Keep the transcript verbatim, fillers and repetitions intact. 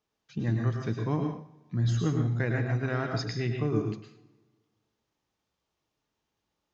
Finak lortzeko, mezuen bukaeran galdera bat eskegiko dut.